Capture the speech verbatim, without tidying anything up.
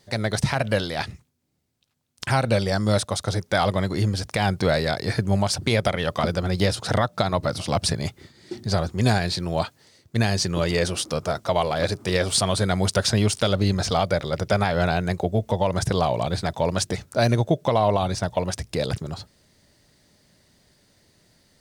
kaikennäköistä härdelliä. härdelliä myös, koska sitten alkoi niinku ihmiset kääntyä ja, ja sitten muun muassa Pietari, joka oli tämmöinen Jeesuksen rakkain opetuslapsi, niin, niin sanoi, että minä en sinua, minä en sinua Jeesus tota, kavalla. Ja sitten Jeesus sanoi siinä muistaakseni just tällä viimeisellä aterialla, että tänä yönä ennen kuin kukko kolmesti laulaa, niin sinä kolmesti, tai ennen kuin kukko laulaa, niin sinä kolmesti kiellät minut.